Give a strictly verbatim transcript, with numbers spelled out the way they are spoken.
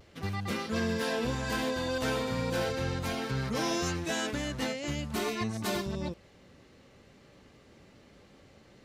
nunca me dejes.